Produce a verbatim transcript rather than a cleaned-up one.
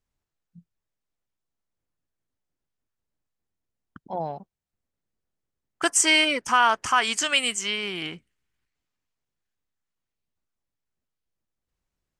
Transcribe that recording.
어. 그치. 다, 다 이주민이지.